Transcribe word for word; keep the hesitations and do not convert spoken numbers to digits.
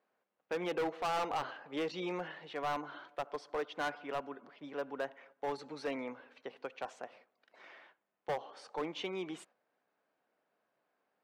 Pevně doufám a věřím, že vám tato společná chvíle bude, chvíle bude povzbuzením v těchto časech. Po skončení vys-